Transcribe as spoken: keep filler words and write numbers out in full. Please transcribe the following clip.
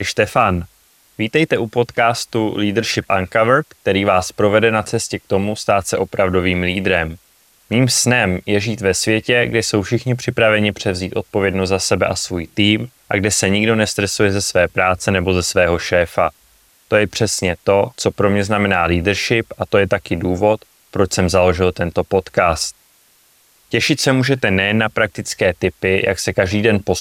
Štefan. Vítejte u podcastu Leadership Uncovered, který vás provede na cestě k tomu stát se opravdovým lídrem. Mým snem je žít ve světě, kde jsou všichni připraveni převzít odpovědnost za sebe a svůj tým a kde se nikdo nestresuje ze své práce nebo ze svého šéfa. To je přesně to, co pro mě znamená leadership, a to je taky důvod, proč jsem založil tento podcast. Těšit se můžete nejen na praktické tipy, jak se každý den